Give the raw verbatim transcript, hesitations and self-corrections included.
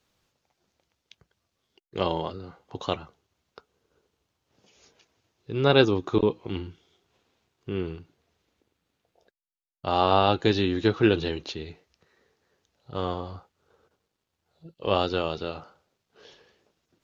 어, 맞아. 포카랑. 옛날에도 그거, 음, 음. 아, 그지. 유격훈련 재밌지. 어, 맞아, 맞아.